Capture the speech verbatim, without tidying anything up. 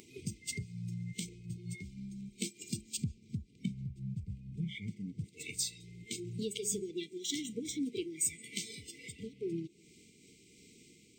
Больше это не повторится. Если сегодня оплошаешь, больше не пригласят. Что ты у меня?